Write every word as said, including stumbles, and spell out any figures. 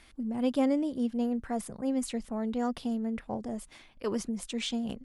We met again in the evening, and presently Mister Thorndale came and told us it was Mister Shane.